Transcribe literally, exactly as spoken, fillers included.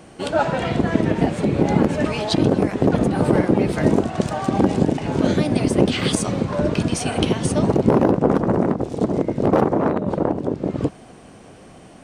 There's a bridge in Europe. It's over a river. Behind there's a castle. Can you see the castle?